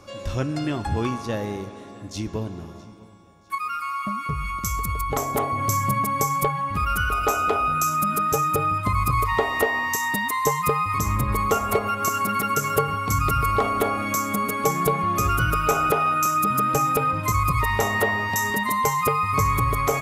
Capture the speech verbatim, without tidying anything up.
धन्य हो जाए जीवन।